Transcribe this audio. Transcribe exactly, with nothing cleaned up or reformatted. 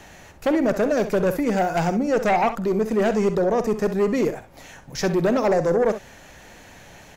كلمة أكد فيها أهمية عقد مثل هذه الدورات التدريبية، مشددا على ضرورة